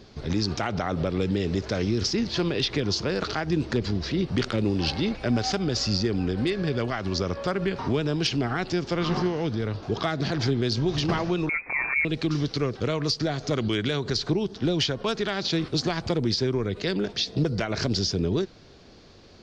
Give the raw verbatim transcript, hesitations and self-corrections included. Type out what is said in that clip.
لازم تعدى على البرلمان للتغيير سيد، ثم اشكال صغير قاعدين نتلافوا فيه بقانون جديد، اما ثم سيزيام ميم هذا وعد وزاره التربيه وانا مش معاتي تراجع في وعودي راه، وقاعد نحل في الفيسبوك جماعه وين نركبوا البترول، راهو الاصلاح التربوي لا هو كسكروت لا هو شاباتي لا حتى شيء، الاصلاح التربوي يسيروره كامله باش تمد على خمس سنوات.